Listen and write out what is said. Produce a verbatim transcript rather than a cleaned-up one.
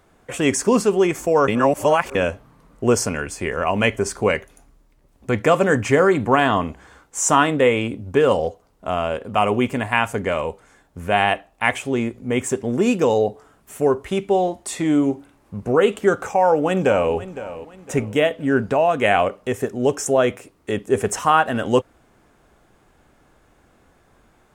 Actually, exclusively for Neurofalakia listeners here, I'll make this quick. But Governor Jerry Brown signed a bill uh, about a week and a half ago that actually makes it legal for people to break your car window, window, window to get your dog out if it looks like, it, if it's hot and it looks